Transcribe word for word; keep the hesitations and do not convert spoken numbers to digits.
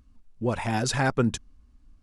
What has happened?